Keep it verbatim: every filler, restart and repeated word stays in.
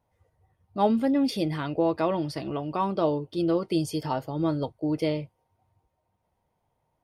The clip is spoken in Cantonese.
我五分鐘前行過九龍城龍崗道，見到電視台訪問六姑姐